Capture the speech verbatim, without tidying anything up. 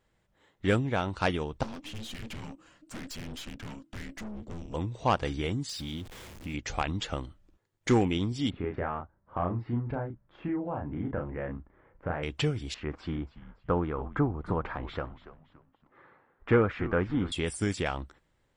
仍然还有大批学者在坚持着对中国文化的研习与传承。著名易学家杭新斋、屈万里等人在这一时期都有著作产生，这使得易学思想